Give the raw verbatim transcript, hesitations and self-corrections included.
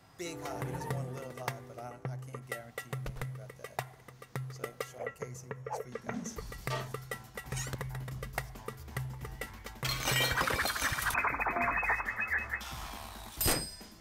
big hive. He doesn't want a little hive, but I, I can't guarantee anything about that. So, Sean Casey, it's for you guys.